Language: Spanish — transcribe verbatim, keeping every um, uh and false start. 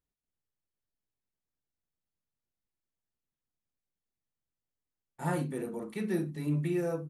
Ay, pero ¿por qué te, te impide